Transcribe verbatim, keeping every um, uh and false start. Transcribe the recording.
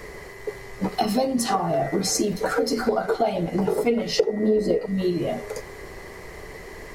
"Eventide" received critical acclaim in the Finnish music media.